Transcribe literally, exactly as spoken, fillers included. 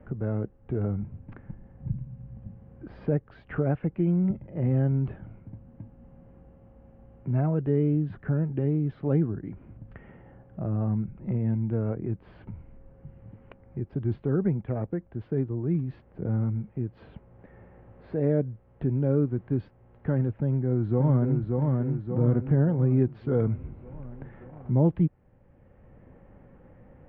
about um, sex trafficking and nowadays, current day slavery. Um, and uh, it's it's a disturbing topic, to say the least. Um, it's sad to know that this kind of thing goes on, goes on, goes on but apparently it's uh, multi